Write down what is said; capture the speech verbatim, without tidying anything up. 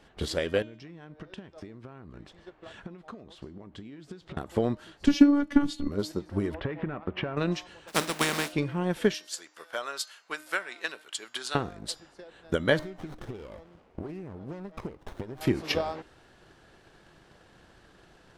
to save energy and protect the environment. And of course, we want to use this platform to show our customers that we have taken up the challenge and that we are making high-efficiency propellers with very innovative designs. The message is clear. We are well equipped for the future.